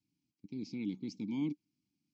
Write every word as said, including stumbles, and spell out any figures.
Poteva essere questa morte